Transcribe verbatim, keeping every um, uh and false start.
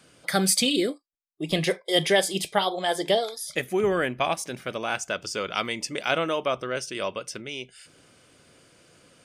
comes to you. We can dr- address each problem as it goes. If we were in Boston for the last episode, I mean, to me, I don't know about the rest of y'all, but to me,